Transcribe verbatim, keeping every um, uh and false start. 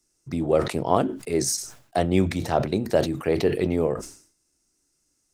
be working on is a new GitHub link that you created in your